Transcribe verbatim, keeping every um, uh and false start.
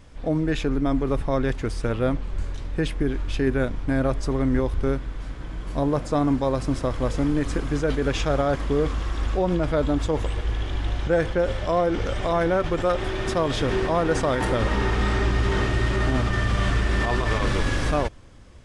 on beş ildir mən burada fəaliyyət göstərirəm. Heç bir şeydə narahatçılığım yoxdur. Allah canın balasını saxlasın. Neçə, bizə belə şərait bu. on nəfərdən çox rəhbər, ailə, ailə burada çalışır. Ailə sahibləri. Allah razı olsun. Sağ ol.